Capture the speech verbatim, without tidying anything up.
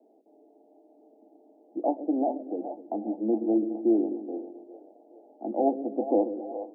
He often lectured on his midway experiences and authored the book